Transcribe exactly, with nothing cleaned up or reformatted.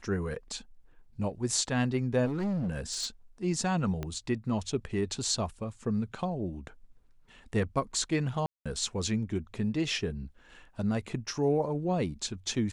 through it. Notwithstanding their leanness, these animals did not appear to suffer from the cold. Their buckskin harness was in good condition, and they could draw a weight of two